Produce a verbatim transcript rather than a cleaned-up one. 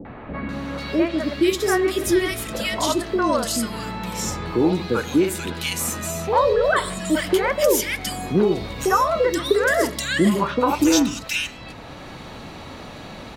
Und vergisst das ein bisschen, wie verdienst du oder so etwas? Komm, vergiss es. Oh, schau, was siehst du? Wo? Da, an der Tür. Und was steht denn?